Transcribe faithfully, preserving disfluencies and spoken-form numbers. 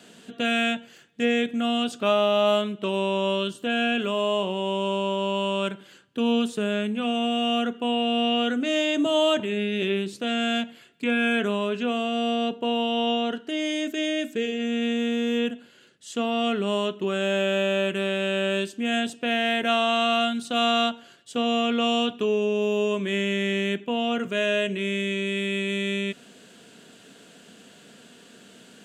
dignos cantos de loor. Tu, Señor, por mí moriste, quiero yo por ti vivir. Solo tú eres mi esperanza, solo tú mi porvenir.